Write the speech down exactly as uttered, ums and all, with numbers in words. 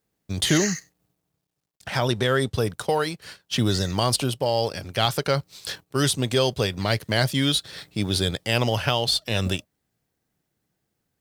two. Halle Berry played Corey. She was in Monsters Ball and Gothica. Bruce McGill played Mike Matthews. He was in Animal House and the